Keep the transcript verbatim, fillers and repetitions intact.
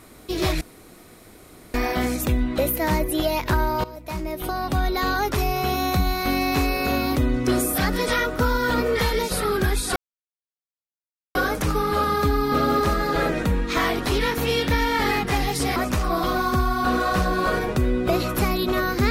بسازی آدم فوق‌العاده دوستات جمع کن دلشون رو شاد کن هر کی رفیقه بهش یاد کن بهترین